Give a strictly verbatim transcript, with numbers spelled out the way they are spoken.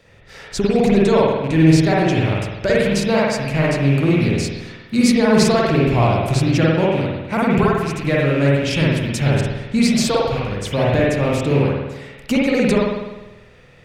So walking the dog and doing a scavenger hunt, baking snacks and counting ingredients, using our recycling pile for some junk modelling, having breakfast together and making shapes with toast, using salt puppets for our bedtime story, giggly dog...